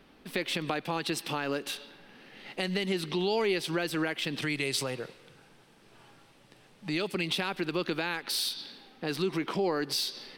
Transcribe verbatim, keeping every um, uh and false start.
crucifixion by Pontius Pilate, and then his glorious resurrection three days later. The opening chapter of the book of Acts, as Luke records,